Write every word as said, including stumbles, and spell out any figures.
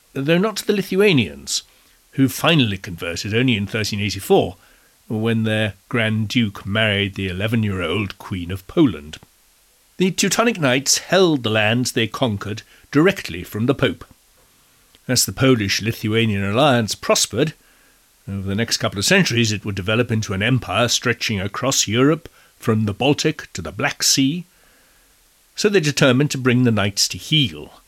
though not to the Lithuanians, who finally converted only in thirteen eighty-four, when their Grand Duke married the eleven-year-old Queen of Poland. The Teutonic Knights held the lands they conquered directly from the Pope. As the Polish-Lithuanian alliance prospered, over the next couple of centuries it would develop into an empire stretching across Europe from the Baltic to the Black Sea, so they determined to bring the Knights to heel,